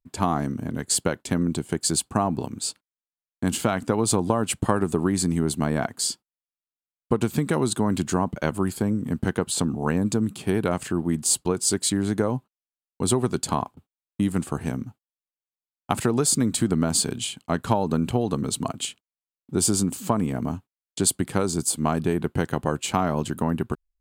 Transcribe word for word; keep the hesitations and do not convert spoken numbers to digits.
time and expect him to fix his problems. In fact, that was a large part of the reason he was my ex. But to think I was going to drop everything and pick up some random kid after we'd split six years ago was over the top, even for him. After listening to the message, I called and told him as much. This isn't funny, Emma. Just because it's my day to pick up our child, you're going to